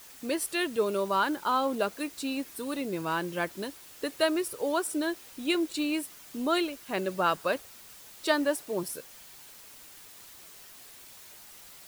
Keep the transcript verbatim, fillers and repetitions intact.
Mister Donovan آو لۄکٕٹۍ چیز ژوٗرِ نِوان رٹنہٕ تہٕ تٔمِس اوس نہٕ یم چیز مٔلۍ ہینہٕ باپت چندس پونٛسہٕ۔